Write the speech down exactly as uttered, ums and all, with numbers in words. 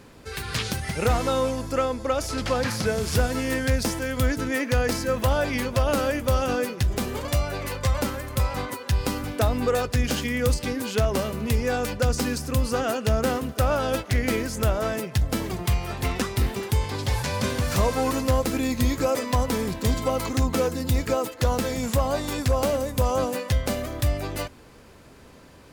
Рано утром просыпайся, за невестой выдвигайся, вай, вай, вай. Там братыш ее с кинжалом не отдаст сестру за даром, так и знай. Табур напряги карманы, тут вокруг одни капканы, вай, вай, вай.